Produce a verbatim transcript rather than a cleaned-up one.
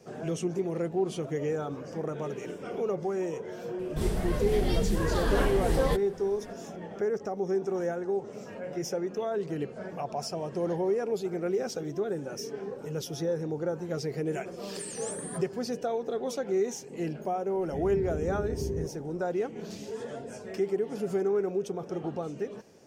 Los últimos recursos que quedan por repartir. Uno puede discutir las iniciativas, los métodos, pero estamos dentro de algo que es habitual, que le ha pasado a todos los gobiernos y que en realidad es habitual en las, en las sociedades democráticas en general. Después está otra cosa que es el paro, la huelga de ADES en secundaria, que creo que es un fenómeno mucho más preocupante.